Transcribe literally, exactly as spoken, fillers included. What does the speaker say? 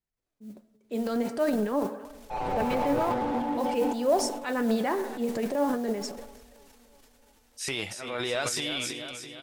en donde estoy, no. Yo también tengo objetivos a la mira y estoy trabajando en eso. Sí, en realidad sí.